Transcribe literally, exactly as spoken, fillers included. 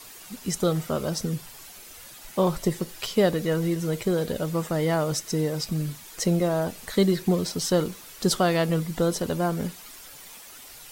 I stedet for at være sådan, åh, oh, det er forkert, at jeg hele tiden er ked af det, og hvorfor er jeg også det, og sådan tænker kritisk mod sig selv. Det tror jeg gerne, jeg vil blive bedre til at lade være med.